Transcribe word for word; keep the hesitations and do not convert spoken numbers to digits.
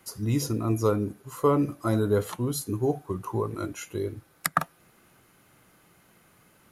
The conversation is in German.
Sie ließen an seinen Ufern eine der frühesten Hochkulturen entstehen.